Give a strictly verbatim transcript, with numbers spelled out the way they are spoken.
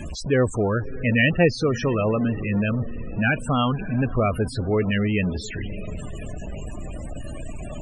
therefore, an antisocial element in them not found in the profits of ordinary industry.